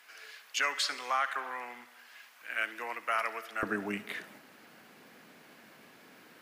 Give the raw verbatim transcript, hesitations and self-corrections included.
jokes in the locker room, and going to battle with them every week.